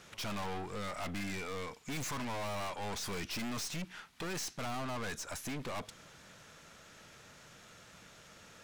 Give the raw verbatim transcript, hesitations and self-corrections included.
občanov, aby informovala o svojej činnosti, to je správna vec a s týmto